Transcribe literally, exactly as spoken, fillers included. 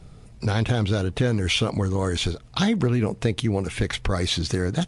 Nine times out of ten, there's something where the lawyer says, I really don't think you want to fix prices there. That